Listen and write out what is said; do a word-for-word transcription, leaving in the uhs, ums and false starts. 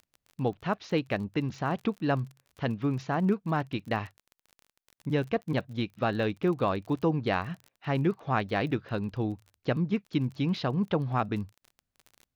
Một tháp xây cạnh tinh xá Trúc Lâm, thành vương xá nước Ma Kiệt Đà. Nhờ cách nhập diệt và lời kêu gọi của tôn giả, hai nước hòa giải được hận thù, chấm dứt chinh chiến sống trong hòa bình.